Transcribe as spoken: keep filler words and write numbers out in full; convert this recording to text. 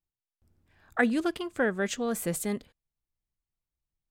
Are you looking for a virtual assistant